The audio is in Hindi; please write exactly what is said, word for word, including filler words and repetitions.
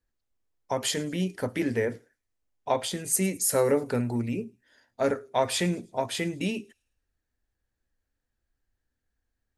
option B Kapil Dev, option C Saurav Ganguly और ऑप्शन ऑप्शन डी